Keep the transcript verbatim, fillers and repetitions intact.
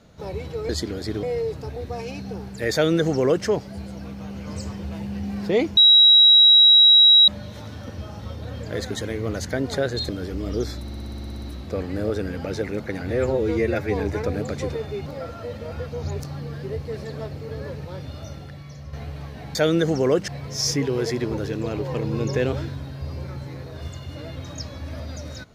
Amarillo, ¿eh? Sí, lo decir. Eh, está muy bajito. ¿Esa es un de fútbol ocho? ¿Sí? La discusión aquí con las canchas, estimación de luz. Torneos en el embalse del río Cañalejo. Hoy es la final del torneo de Pachito. ¿Esa es un de fútbol ocho? Sí, lo voy a decir. Fundación Nueva Luz para el mundo entero.